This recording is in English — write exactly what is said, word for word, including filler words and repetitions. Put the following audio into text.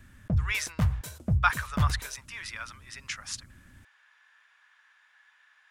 The reason back of the Musculars' enthusiasm is interesting.